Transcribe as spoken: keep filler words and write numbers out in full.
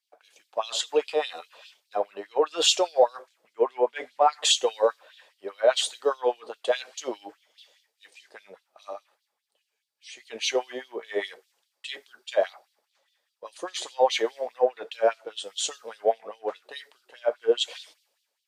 if you possibly can. Now, when you go to the store, you go to a big box store, you ask the girl with a tattoo if you can, uh, she can show you a tapered tap. Well, first of all, she won't know what a tap is and certainly won't know what a tapered tap is.